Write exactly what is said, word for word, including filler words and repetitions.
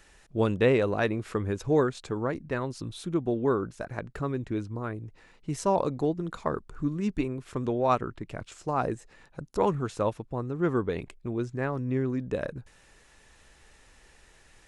One day, alighting from his horse to write down some suitable words that had come into his mind, he saw a golden carp, who, leaping from the water to catch flies, had thrown herself upon the river bank, and was now nearly dead.